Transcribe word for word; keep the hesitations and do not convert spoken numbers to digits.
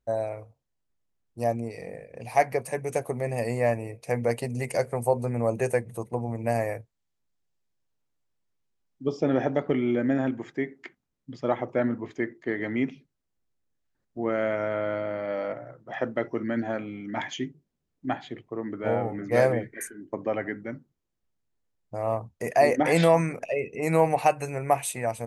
آه، يعني آه، الحاجة بتحب تاكل منها ايه؟ يعني بتحب اكيد ليك اكل مفضل من والدتك بتطلبه منها يعني. بص، انا بحب اكل منها البفتيك. بصراحه بتعمل بفتيك جميل. وبحب اكل منها المحشي. محشي الكرنب ده اوه بالنسبه لي جامد. الاكله المفضله جدا. اه ايه اي- إيه نوع والمحشي م- ايه إيه نوع محدد من المحشي عشان